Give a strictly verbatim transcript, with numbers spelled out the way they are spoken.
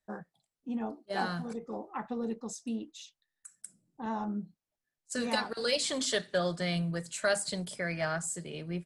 Or, you know, yeah. our political, our political speech. Um, so we've yeah. got relationship building with trust and curiosity. We've